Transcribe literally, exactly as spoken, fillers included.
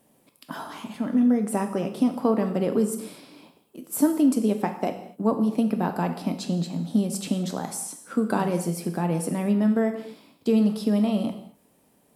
oh, I don't remember exactly. I can't quote him, but it was something to the effect that what we think about God can't change him. He is changeless. Who God is is who God is. And I remember during the Q and A,